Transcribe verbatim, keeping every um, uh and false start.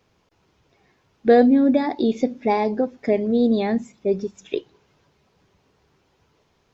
Bermuda is a flag of convenience registry.